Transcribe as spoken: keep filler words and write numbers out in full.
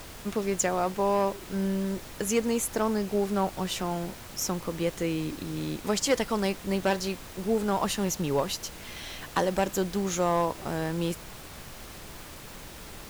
bym powiedziała, bo mm, z jednej strony główną osią są kobiety i, i właściwie taką naj, najbardziej główną osią jest miłość, ale bardzo dużo e, miejsc